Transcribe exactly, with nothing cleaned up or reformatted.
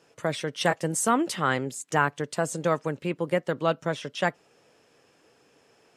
pressure checked. And sometimes, Doctor Tessendorf, when people get their blood pressure checked,